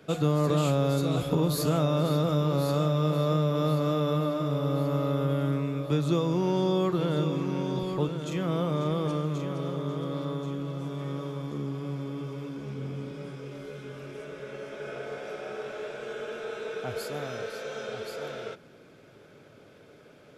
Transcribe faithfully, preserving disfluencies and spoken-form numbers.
صدر الحسين بزور الحجاج أحسن